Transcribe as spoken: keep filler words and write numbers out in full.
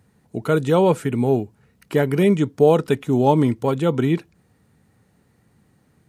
O cardeal afirmou que a grande porta que o homem pode abrir